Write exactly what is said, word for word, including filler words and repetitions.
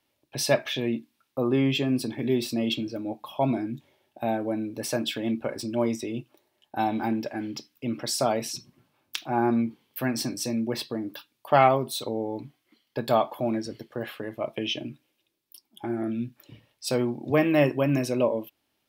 Perceptual illusions and hallucinations are more common uh, when the sensory input is noisy um, and, and imprecise. Um, for instance, in whispering crowds or the dark corners of the periphery of our vision. Um, so when, there, when there's a lot of